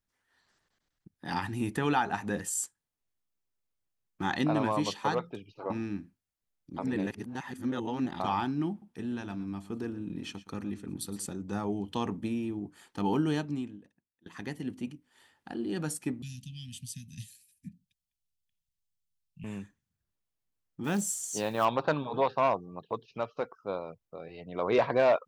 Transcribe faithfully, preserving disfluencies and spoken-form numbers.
يعني تولع الأحداث، مع إن انا ما ما مفيش حد. اتفرجتش بصراحه مم. يا ابن الله، لا حلف مية الله ونعم عنه إلا لما فضل يشكر لي في المسلسل ده وطار بيه و... طب أقول له يا ابني ال- الحاجات اللي بتيجي، قال لي إيه بس كبها طبعا مش مصدق. امم بس. يعني عامة الموضوع صعب، ما تحطش نفسك في في- يعني لو هي حاجة